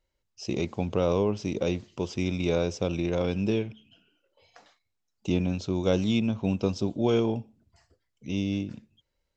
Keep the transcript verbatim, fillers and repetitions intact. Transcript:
Si hay comprador, si hay posibilidad de salir a vender. Tienen sus gallinas, juntan sus huevos y